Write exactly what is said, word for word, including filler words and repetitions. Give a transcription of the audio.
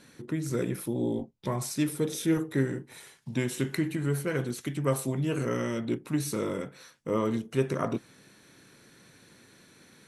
Puis, euh, il faut penser, il faut être sûr que de ce que tu veux faire et de ce que tu vas fournir euh, de plus, euh, euh, peut-être à d'autres.